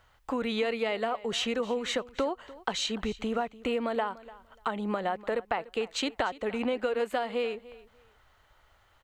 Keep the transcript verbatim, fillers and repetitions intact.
Courier यायला उशीर होऊ शकतो अशी भीती वाटतेय मला आणि मला तर पॅकेजची तातडीने गरज आहे.